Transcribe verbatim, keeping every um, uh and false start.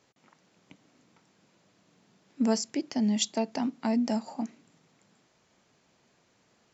воспитанный штатом айдахо